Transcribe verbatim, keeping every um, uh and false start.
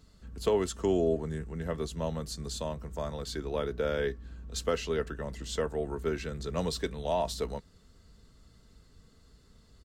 It's always cool when you when you have those moments and the song can finally see the light of day, especially after going through several revisions and almost getting lost at one.